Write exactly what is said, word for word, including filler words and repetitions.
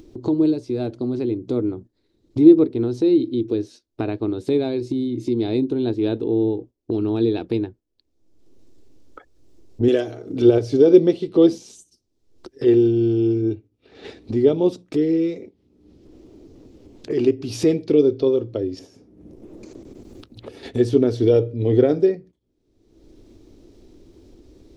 cómo es la ciudad, cómo es el entorno. Dime porque no sé y, y pues para conocer a ver si, si me adentro en la ciudad o, o no vale la pena. Mira, la Ciudad de México es el, digamos que el epicentro de todo el país. Es una ciudad muy grande,